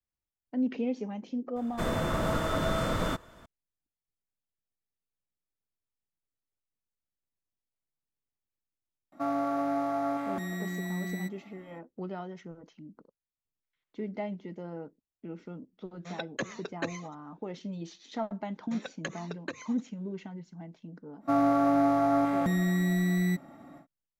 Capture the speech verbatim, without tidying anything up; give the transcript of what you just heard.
那你平时喜欢听歌吗？我我喜欢，我喜欢就是无聊的时候听歌。就是当你觉得，比如说做家务、做家务啊，或者是你上班通勤当中，通勤路上就喜欢听歌。对，